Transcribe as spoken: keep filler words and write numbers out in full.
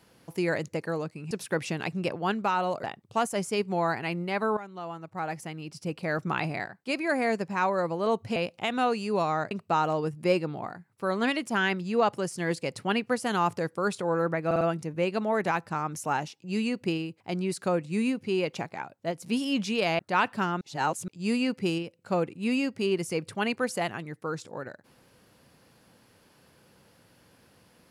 healthier and thicker looking subscription. I can get one bottle. Plus I save more and I never run low on the products I need to take care of my hair. Give your hair the power of a little pink M O U R pink bottle with Vegamour. For a limited time, U Up listeners get twenty percent off their first order by going to vegamour.com slash UUP and use code U U P at checkout. That's V-E-G-A dot com slash U U P, code U U P to save twenty percent on your first order.